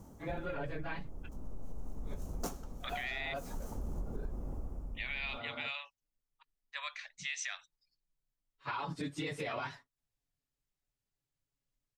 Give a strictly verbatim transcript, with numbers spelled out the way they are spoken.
跟这个现在 ，OK， 要不要要不要要不要看揭晓？好，就揭晓吧。